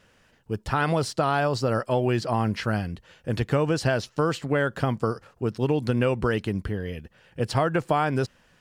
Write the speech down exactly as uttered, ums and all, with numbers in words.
with timeless styles that are always on trend. And Tecovas has first wear comfort with little to no break-in period. It's hard to find this